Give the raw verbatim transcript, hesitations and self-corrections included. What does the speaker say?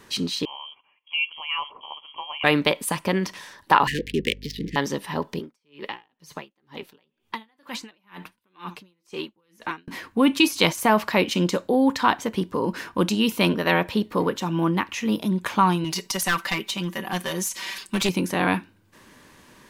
and shit own bit second. That'll help you a bit just in terms of helping to uh, persuade them, hopefully. And another question that we had from our community was, um, would you suggest self-coaching to all types of people, or do you think that there are people which are more naturally inclined to self-coaching than others? What do you think, Sarah?